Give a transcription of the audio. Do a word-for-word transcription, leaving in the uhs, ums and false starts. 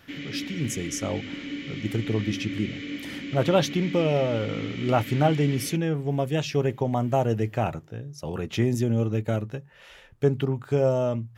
științei sau diferitelor discipline. În același timp, la final de emisiune vom avea și o recomandare de carte sau o recenzie uneori de carte, pentru că